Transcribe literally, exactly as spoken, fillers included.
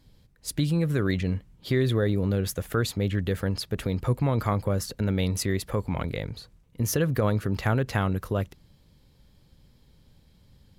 Speaking of the region, here's where you will notice the first major difference between Pokémon Conquest and the main series Pokémon games. Instead of going from town to town to collect